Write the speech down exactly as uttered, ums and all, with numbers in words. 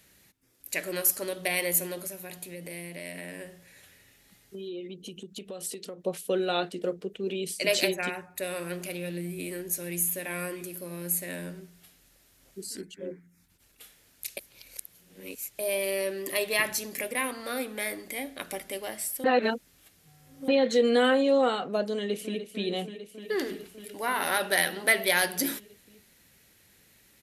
Cioè, conoscono bene, sanno cosa farti vedere. Sì, eviti tutti i posti troppo affollati, troppo Ed è- turistici. Ti... Esatto, anche a livello di, non so, ristoranti, cose. Sì, sì, certo. Nice. Ehm, hai viaggi in programma in mente, a parte questo? Raga, poi a gennaio ah, vado nelle Filippine. Mm, wow, vabbè, un bel viaggio.